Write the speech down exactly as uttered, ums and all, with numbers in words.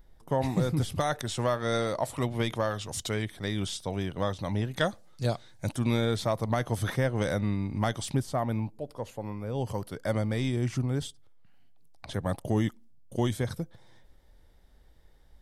kwam uh, ter sprake. Ze waren afgelopen week, waren ze, of twee weken geleden was het alweer, waren ze in Amerika. Ja. En toen uh, zaten Michael Vergerwe en Michael Smith samen in een podcast van een heel grote M M A-journalist. Zeg maar het kooi, kooivechten.